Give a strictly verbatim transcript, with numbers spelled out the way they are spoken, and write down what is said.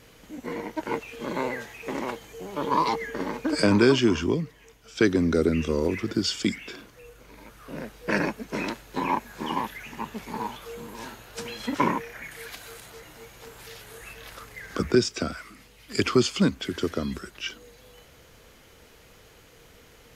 And as usual, Figgin got involved with his feet. But this time, it was Flint who took umbrage.